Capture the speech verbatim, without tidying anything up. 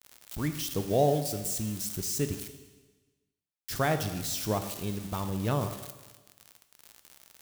breached the walls and seized the city. Tragedy struck in Bamiyan.